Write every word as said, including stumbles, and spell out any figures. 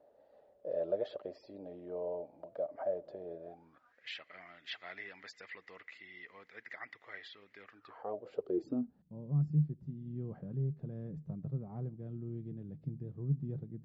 ee laga shaqaysiinayo maxay tahay shaqaalihi amba staff la doorkii oo cid gacanta ku hayso dee runtii xoog u shaqaysa oo aan sii fitiyo waxyaalihii kale standardada caalamka aan loo eegin laakiin dee ruuridii ragid